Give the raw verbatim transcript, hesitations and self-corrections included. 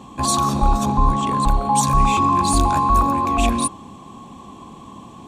از خالق مجزم سرش از اندار کشست